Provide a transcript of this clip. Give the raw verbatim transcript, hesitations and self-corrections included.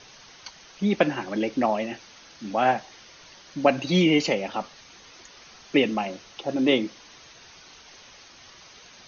ที่ปัญหามันเล็กน้อยนะผมว่าวันที่เฉยๆครับเปลี่ยนใหม่แค่นั้นเอง